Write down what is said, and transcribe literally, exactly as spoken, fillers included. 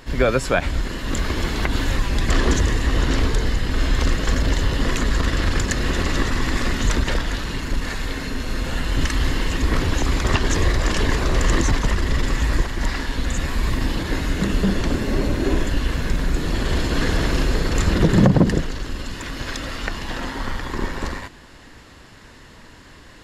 to go this way.